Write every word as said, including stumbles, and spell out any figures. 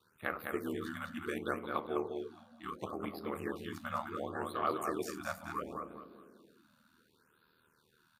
kind of figure was going to be banged up a couple, you know, a couple weeks ago here. He's been on longer, so I would say this is definitely right.